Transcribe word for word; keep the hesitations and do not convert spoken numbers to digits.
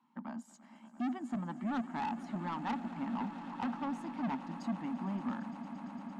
service. Even some of the bureaucrats who round out the panel are closely connected to big labor.